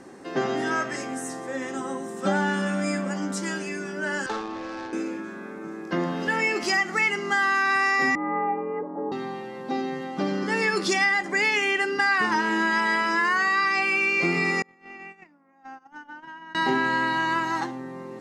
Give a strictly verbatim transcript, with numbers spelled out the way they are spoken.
Your biggest fan, I'll follow you until you love me. No, you can't read a mind. No, you can't read a mind.